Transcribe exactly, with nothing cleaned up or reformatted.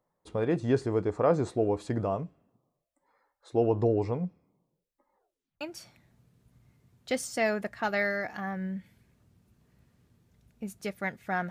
смотреть, есть ли в этой фразе слово «всегда», слово «должен». Just so the color um, is different from